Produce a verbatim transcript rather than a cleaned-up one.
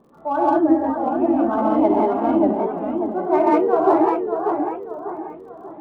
call